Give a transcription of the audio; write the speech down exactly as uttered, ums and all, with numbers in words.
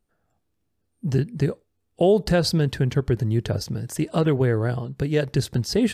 the, the Old Testament to interpret the New Testament. It's the other way around. But yet dispensational